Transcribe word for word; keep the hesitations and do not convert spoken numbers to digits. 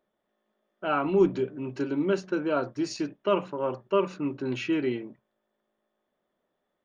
Aɛmud n tlemmast ad iɛeddi si ṭṭerf ɣer ṭṭerf n tencirin.